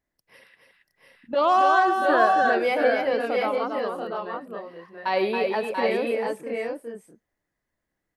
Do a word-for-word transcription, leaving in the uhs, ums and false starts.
Nossa! Na minha região, eu sou da Amazonas, né? Aí, as crianças